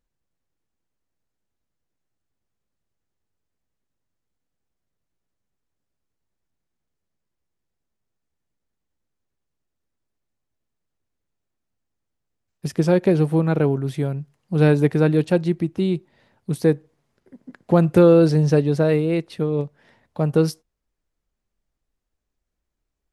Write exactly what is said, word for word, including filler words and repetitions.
Es que sabe que eso fue una revolución. O sea, desde que salió ChatGPT, usted, ¿cuántos ensayos ha hecho? ¿Cuántos